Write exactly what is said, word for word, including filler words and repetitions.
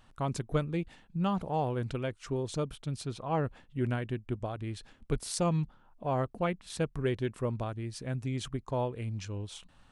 Consequently, not all intellectual substances are united to bodies, but some are quite separated from bodies, and these we call angels.